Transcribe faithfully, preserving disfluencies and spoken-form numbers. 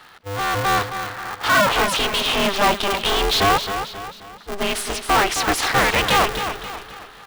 How has he behaved like an angel? Lucy's voice was heard again.